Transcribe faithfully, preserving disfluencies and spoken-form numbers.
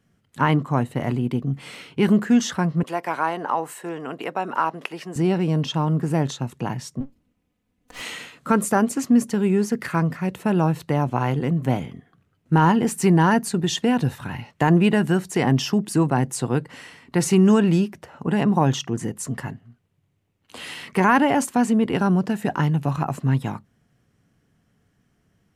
Einkäufe erledigen, ihren Kühlschrank mit Leckereien auffüllen und ihr beim abendlichen Serienschauen Gesellschaft leisten. Konstanzes mysteriöse Krankheit verläuft derweil in Wellen. Mal ist sie nahezu beschwerdefrei, dann wieder wirft sie einen Schub so weit zurück, dass sie nur liegt oder im Rollstuhl sitzen kann. Gerade erst war sie mit ihrer Mutter für eine Woche auf Mallorca.